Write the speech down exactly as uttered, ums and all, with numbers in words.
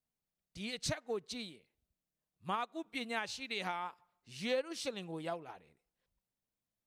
ဒီအချက်ကိုကြည့်ရင်မာကုပညာရှိတွေဟာယေရုရှလင်ကိုရောက်လာတယ်